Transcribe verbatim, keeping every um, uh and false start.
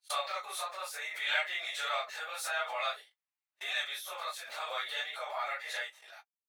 ସତକୁ ସତ ସେହି ପିଲାଟି ନିଜର ଅଧ୍ୟବସାୟ ବଳରେ ଦିନେ ବିଶ୍ୱ ପ୍ରସିଦ୍ଧ ବୈଜ୍ଞାନିକ ପାଲଟି ଯାଇଥିଲା।